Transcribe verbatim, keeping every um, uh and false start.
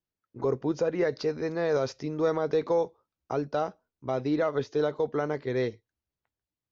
Gorputzari atsedena edo astindua emateko alta badira bestelako planak ere.